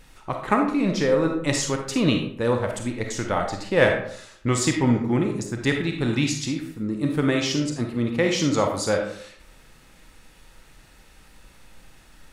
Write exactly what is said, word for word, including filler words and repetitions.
are currently in jail in Eswatini. They will have to be extradited here. Nosipho Mguni is the Deputy Police Chief and the Informations and Communications Officer